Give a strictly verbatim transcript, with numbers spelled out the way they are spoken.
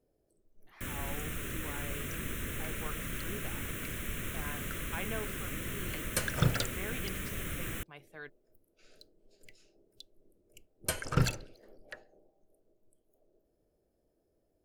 how do I, I work through that? And I know for me, a very interesting thing with my third